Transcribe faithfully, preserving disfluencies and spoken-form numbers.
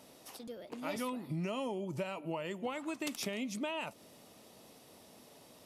to do it this I don't way. know that way. Why would they change math?